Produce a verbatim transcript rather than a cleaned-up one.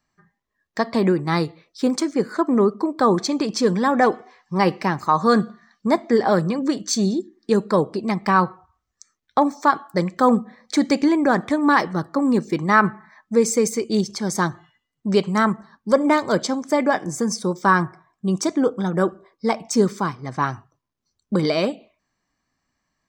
Các thay đổi này khiến cho việc khớp nối cung cầu trên thị trường lao động ngày càng khó hơn, nhất là ở những vị trí yêu cầu kỹ năng cao. Ông Phạm Tấn Công, Chủ tịch Liên đoàn Thương mại và Công nghiệp Việt Nam vê xê xê i cho rằng Việt Nam vẫn đang ở trong giai đoạn dân số vàng nhưng chất lượng lao động lại chưa phải là vàng. Bởi lẽ,